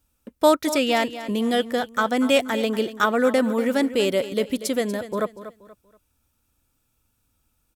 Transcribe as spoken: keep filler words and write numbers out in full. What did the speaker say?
Report ചെയ്യാൻ നിങ്ങൾക്ക് അവന്റെ അല്ലെങ്കിൽ അവളുടെ മുഴുവൻ പേര് ലഭിച്ചുവെന്ന് ഉറപ്പുവരുത്തുക.